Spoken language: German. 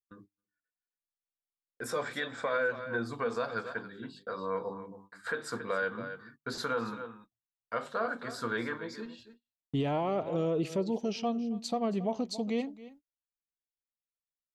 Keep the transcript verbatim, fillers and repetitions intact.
Ist auf jeden Fall eine super Sache, finde ich. Also, um fit zu bleiben. Bist du dann öfter? Gehst du regelmäßig? Ja, äh, ich versuche schon zweimal die Woche zu gehen.